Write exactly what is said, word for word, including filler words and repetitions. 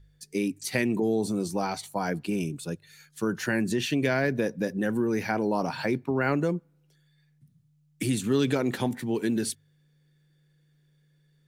eight, ten goals in his last five games. Like for a transition guy that that never really had a lot of hype around him, he's really gotten comfortable in this.